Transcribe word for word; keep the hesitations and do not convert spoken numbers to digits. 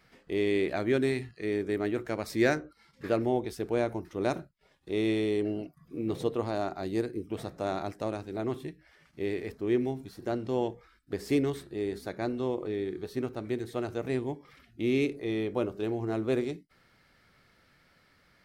eh, aviones eh, de mayor capacidad, de tal modo que se pueda controlar. Eh, nosotros a, ayer, incluso hasta altas horas de la noche, eh, estuvimos visitando vecinos, eh, sacando eh, vecinos también en zonas de riesgo y, eh, bueno, tenemos un albergue